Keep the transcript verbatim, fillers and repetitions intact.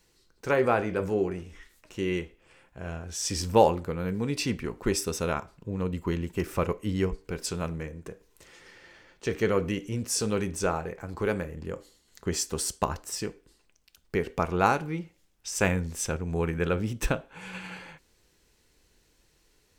Tra i vari lavori che uh, si svolgono nel municipio, questo sarà uno di quelli che farò io personalmente. Cercherò di insonorizzare ancora meglio questo spazio per parlarvi senza rumori della vita,